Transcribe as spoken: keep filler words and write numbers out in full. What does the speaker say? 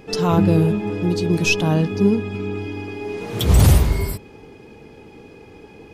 Tage mit ihm gestalten.